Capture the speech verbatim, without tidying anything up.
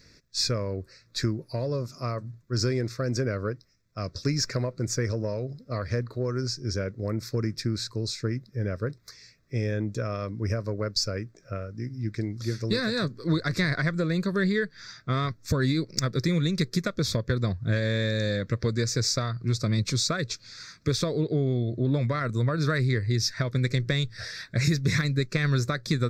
So to all of our resilient friends in Everett, uh, please come up and say hello. Our headquarters is at one forty-two School Street in Everett. And um, we have a website. Uh, you, you can give the link. Yeah, yeah. I, can, I have the link over here uh, for you. Eu tenho um link aqui, tá, pessoal? Perdão. É, para poder acessar justamente o site. Pessoal, o, o, o Lombardo, Lombardo is right here. He's helping the campaign. Uh, he's behind the cameras. Tá aqui.